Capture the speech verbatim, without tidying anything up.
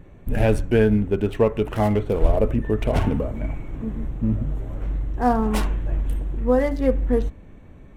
has been the disruptive Congress that a lot of people are talking about now. Mm-hmm. Mm-hmm. Um, what is your perspective